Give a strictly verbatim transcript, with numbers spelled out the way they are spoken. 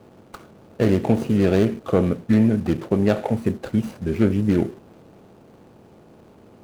Elle est considérée comme une des premières conceptrices de jeux vidéo.